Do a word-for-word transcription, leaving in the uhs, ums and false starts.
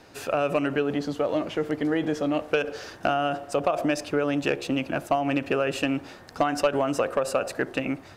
Uh, vulnerabilities as well. I'm not sure if we can read this or not, but uh, so apart from S Q L injection, you can have file manipulation, client-side ones like cross-site scripting,